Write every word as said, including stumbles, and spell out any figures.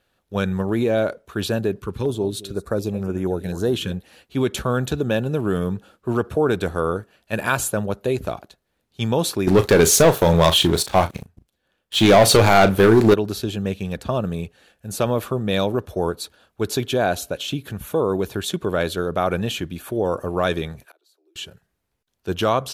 When Maria presented proposals to the president of the organization, he would turn to the men in the room who reported to her and ask them what they thought. He mostly looked at his cell phone while she was talking. She also had very little decision-making autonomy, and some of her mail reports would suggest that she confer with her supervisor about an issue before arriving at a solution. The job